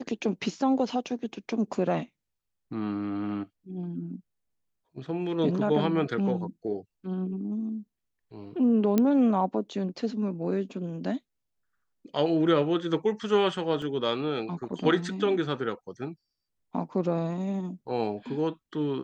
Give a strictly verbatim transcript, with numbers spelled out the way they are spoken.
특히 좀 비싼 거 사주기도 좀 그래. 음, 음, 선물은 그거 하면 옛날에는, 될 것 음, 같고, 음. 음. 음, 너는 아버지 은퇴 선물 뭐 해줬는데? 아, 우리 아버지도 골프 좋아하셔가지고 나는 아, 그 거리 그래. 측정기 사드렸거든. 아, 그래. 어, 그것도